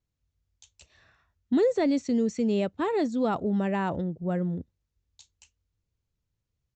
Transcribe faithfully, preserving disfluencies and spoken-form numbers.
Munzali Sunusi ne ya fara zuwa Umara a unguwarmu.